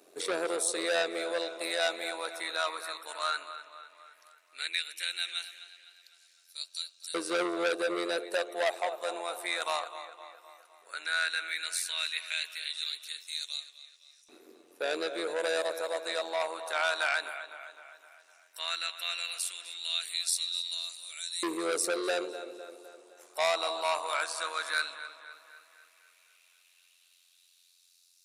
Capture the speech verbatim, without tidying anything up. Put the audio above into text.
شهر الصيام والقيام وتلاوة القرآن من اغتنمه فقد تزود من التقوى حظا وفيرا ونال من الصالحات أجرا كثيرا. فعن أبي هريرة رضي الله تعالى عنه قال قال رسول الله صلى الله عليه وسلم قال الله عز وجل